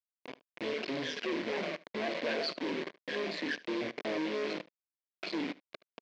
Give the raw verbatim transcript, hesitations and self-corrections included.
eighteen straight down, not flat school, and sixteen from key.